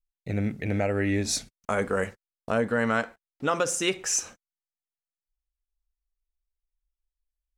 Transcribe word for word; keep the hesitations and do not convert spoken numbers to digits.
in a, in a matter of years. I agree. I agree, mate. Number six.